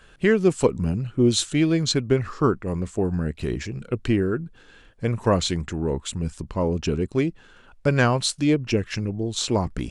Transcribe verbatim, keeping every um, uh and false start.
Here the footman, whose feelings had been hurt on the former occasion, appeared, and crossing to Rokesmith apologetically, announced the objectionable Sloppy.